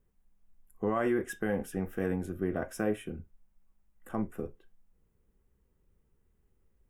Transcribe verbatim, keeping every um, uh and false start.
Or are you experiencing feelings of relaxation, comfort?